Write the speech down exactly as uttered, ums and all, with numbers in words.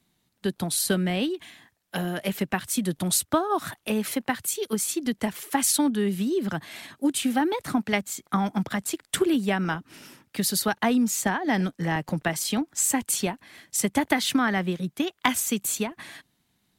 de ton sommeil, euh, elle fait partie de ton sport, elle fait partie aussi de ta façon de vivre, où tu vas mettre en, plat- en, en pratique tous les yamas, que ce soit ahimsa, la, la compassion, satya, cet attachement à la vérité, assetya,